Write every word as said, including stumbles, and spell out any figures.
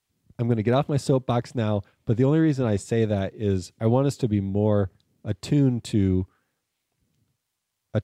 I'm going to get off my soapbox now, but the only reason I say that is I want us to be more attuned to a